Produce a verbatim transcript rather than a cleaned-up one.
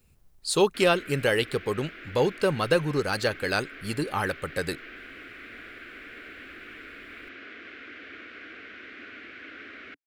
சோக்யால் என்றழைக்கப்படும் பௌத்த மதகுரு ராஜாக்களால் இது ஆளப்பட்டது.